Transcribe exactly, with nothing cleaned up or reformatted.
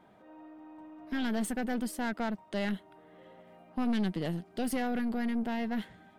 Me ollaan tässä katseltu sääkarttoja. Huomenna pitäisi olla tosi aurinkoinen päivä.